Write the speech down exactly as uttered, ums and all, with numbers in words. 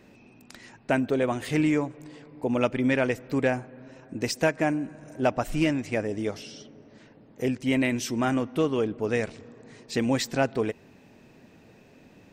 Tanto el Evangelio como la primera lectura destacan la paciencia de Dios. Él tiene en su mano todo el poder, se muestra tolerante.